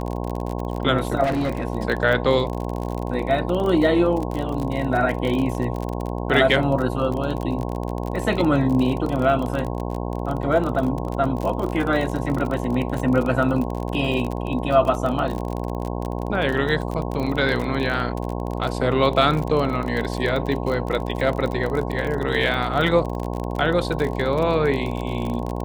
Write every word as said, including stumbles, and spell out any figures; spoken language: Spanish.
Claro, esa varilla que hacer. Se cae todo. Se cae todo y ya yo quedo en mierda. Ahora que hice. Pero ahora cómo resuelvo esto. Y ese es como el miedito que me da, no sé. Aunque bueno, tam, tampoco quiero ser siempre pesimista, siempre pensando en qué, en qué va a pasar mal. No, yo creo que es costumbre de uno ya hacerlo tanto en la universidad, tipo de practicar, practicar, practicar. Yo creo que ya algo, algo se te quedó y, y